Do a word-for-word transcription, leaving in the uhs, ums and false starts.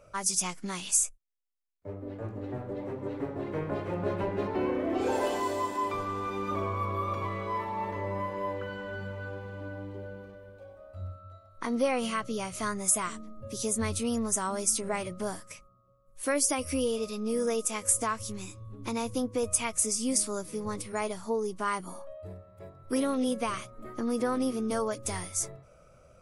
Attack mice. I'm very happy I found this app, because my dream was always to write a book. First I created a new LaTeX document, and I think BibTeX is useful if we want to write a Holy Bible. We don't need that, and we don't even know what does.